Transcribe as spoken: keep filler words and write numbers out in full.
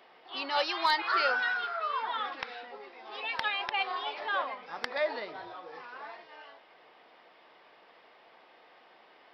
You know you want to. Happy birthday.